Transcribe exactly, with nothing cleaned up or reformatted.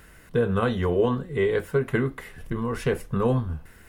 Denne ljåen er for kruk, du må skifte den om.